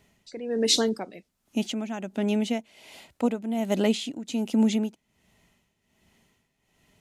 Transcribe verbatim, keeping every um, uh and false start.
kterými myšlenkami. Ještě možná doplním, že podobné vedlejší účinky může mít